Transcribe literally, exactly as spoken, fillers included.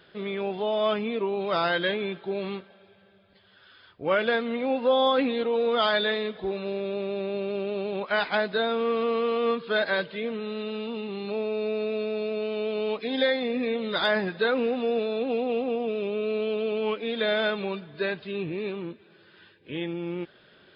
يظاهروا عليكم ولم يظاهروا عليكم أحدا فأتموا إليهم عهدهم إلى مدتهم إن